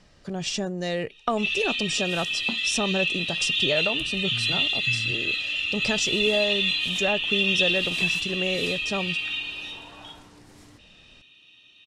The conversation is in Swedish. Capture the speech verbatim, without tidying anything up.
kunna känner antingen att de känner att samhället inte accepterar dem som vuxna, att de kanske är drag queens eller de kanske till och med är trans